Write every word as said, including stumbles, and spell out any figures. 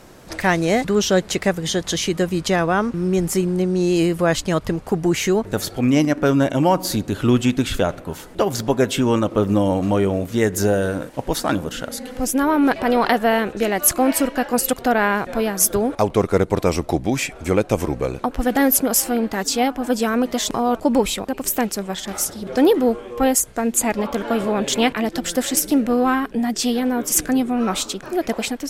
spotkanie. Dużo ciekawych rzeczy się dowiedziałam, między innymi właśnie o tym Kubusiu. Te wspomnienia pełne emocji tych ludzi, tych świadków. To wzbogaciło na pewno moją wiedzę o Powstaniu Warszawskim. Poznałam panią Ewę Bielecką, córkę konstruktora pojazdu. Autorka reportażu Kubuś, Wioletta Wróbel. Opowiadając mi o swoim tacie, powiedziała mi też o Kubusiu, o powstańców warszawskich. To nie był pojazd pancerny tylko i wyłącznie, ale to przede wszystkim była nadzieja na odzyskanie wolności. Dlatego się na to